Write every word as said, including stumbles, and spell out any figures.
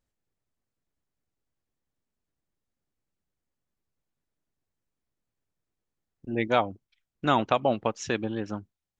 Legal. Não, tá bom, pode ser, beleza.